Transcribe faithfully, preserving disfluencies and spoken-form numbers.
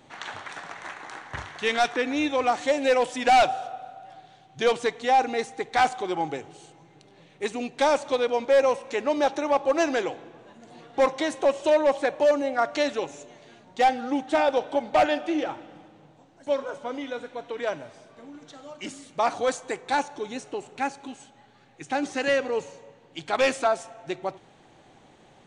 quien ha tenido la generosidad de obsequiarme este casco de bomberos. Es un casco de bomberos que no me atrevo a ponérmelo, porque esto solo se ponen aquellos que han luchado con valentía por las familias ecuatorianas. Y bajo este casco y estos cascos están cerebros y cabezas de ecuatorianos.